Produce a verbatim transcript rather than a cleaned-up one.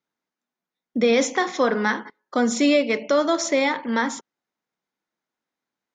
De esta forma consigue que todo sea más